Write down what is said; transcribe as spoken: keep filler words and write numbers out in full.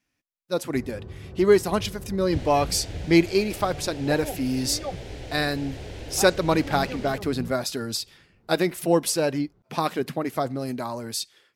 That's what he did. He raised one hundred fifty million bucks, made eighty-five percent net of fees, and sent the money packing back to his investors. I think Forbes said he pocketed twenty-five million dollars